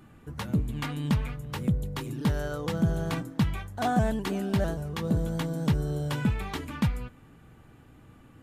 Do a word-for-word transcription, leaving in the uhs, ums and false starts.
Ilawa, an ilawa.